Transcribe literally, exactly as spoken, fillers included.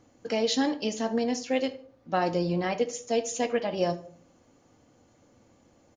Education is administered by the United States Secretary of